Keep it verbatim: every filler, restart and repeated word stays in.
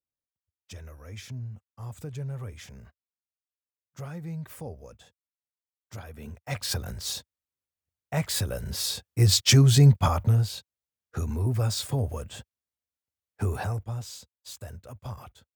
Generation after generation. Driving forward. Driving excellence. Excellence is choosing partners who move us forward, who help us stand apart.